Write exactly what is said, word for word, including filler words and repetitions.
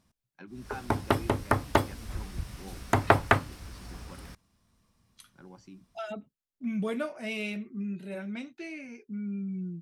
algún cambio que ha habido que has dicho, oh, eso es fuerte, algo así. Uh, bueno, eh, realmente... Mm,